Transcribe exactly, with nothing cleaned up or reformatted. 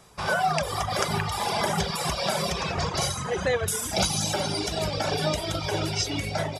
Stay with you.